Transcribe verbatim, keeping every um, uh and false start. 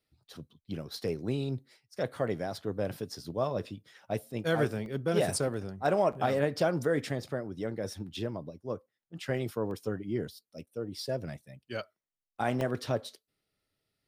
to, you know, stay lean. It's got cardiovascular benefits as well. I think, I think everything, I, it benefits yeah, everything. I don't want, yeah. I, and I, I'm very transparent with young guys in the gym. I'm like, look, I've been training for over thirty years, like thirty-seven, I think. Yeah. I never touched